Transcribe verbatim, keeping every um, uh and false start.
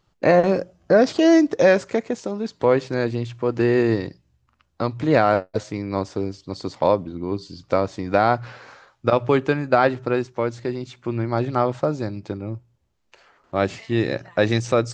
É, eu acho que é, essa que é a questão do esporte, né? A gente poder ampliar, assim, nossas, nossos hobbies, gostos e tal, assim, dar, dar oportunidade para esportes que a gente, tipo, não imaginava fazendo, entendeu? Eu acho que É a verdade. gente só